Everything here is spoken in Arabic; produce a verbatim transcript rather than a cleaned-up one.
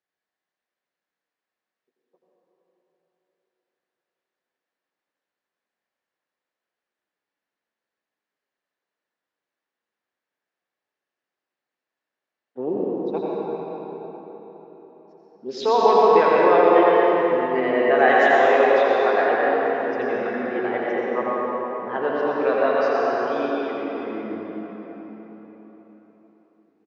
إمم، صح. بس هو برضه بيعملوها في حتّة إن ده لعيب صغيّر بيصرف على لاعيبة، لازم يبقى في لعيب خبرة، لعيب الخبرة ده مثلًا في ال